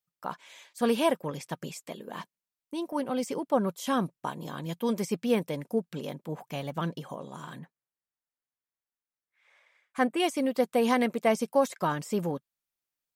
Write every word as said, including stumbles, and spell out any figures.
paikka. Se oli herkullista pistelyä. Niin kuin olisi uponnut champanjaan ja tuntisi pienten kuplien puhkeilevan ihollaan. Hän tiesi nyt, ettei hänen pitäisi koskaan sivuuttaa